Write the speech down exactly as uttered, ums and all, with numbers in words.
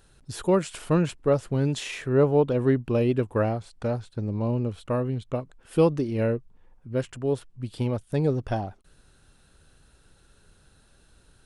The scorched furnace-breath winds shriveled every blade of grass, dust, and the moan of starving stock filled the air. Vegetables became a thing of the past.